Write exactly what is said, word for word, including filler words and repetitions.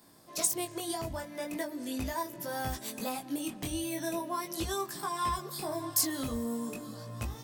Just make me your one and only lover. Let me be the one you come home to.